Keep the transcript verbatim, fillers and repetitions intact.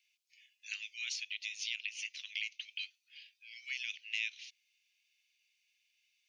L'angoisse du désir les étranglait tous deux, nouait leurs nerfs.